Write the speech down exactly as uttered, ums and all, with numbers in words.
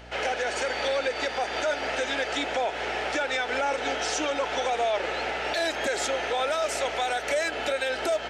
De hacer goles, que es bastante de un equipo, ya ni hablar de un solo jugador. Este es un golazo para que entre en el top